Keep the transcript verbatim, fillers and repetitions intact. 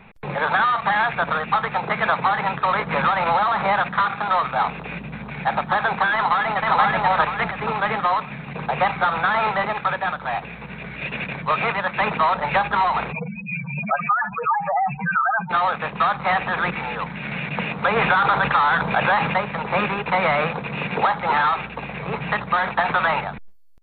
It is now apparent that the Republican ticket of Harding and Coolidge is running well ahead of Cox and Roosevelt. At the present time, Harding is collecting over sixteen million votes against some nine million for the Democrats. We'll give you the state vote in just a moment. But first, we'd like to ask you to let us know if this broadcast is reaching you. Please drop us a card, address station K D K A, Westinghouse, East Pittsburgh, Pennsylvania.